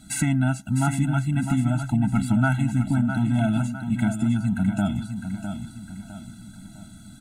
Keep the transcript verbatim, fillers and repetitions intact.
escenas más imaginativas como personajes de cuentos de hadas y castillos encantados.